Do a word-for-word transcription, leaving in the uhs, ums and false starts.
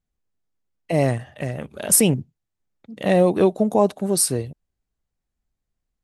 É, é, assim, é, eu, eu concordo com você.